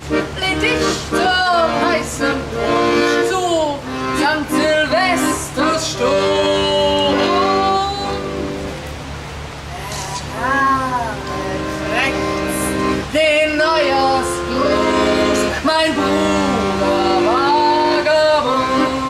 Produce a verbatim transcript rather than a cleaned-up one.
Dichter heißen so Sankt Silvesters Sturm. Den Neujahrsgruß, mein Bruder Vagabund.